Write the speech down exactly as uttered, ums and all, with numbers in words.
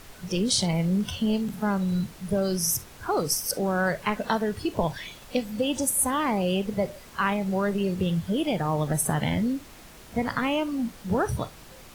recommendation came from those posts or other people. If they decide that I am worthy of being hated all of a sudden, then I am worthless.